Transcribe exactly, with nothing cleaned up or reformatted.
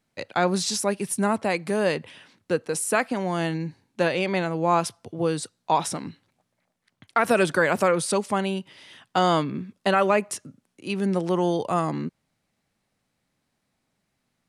I was just like, it's not that good. But the second one, the Ant-Man and the Wasp, was awesome. I thought it was great. I thought it was so funny. Um, and I liked even the little, um,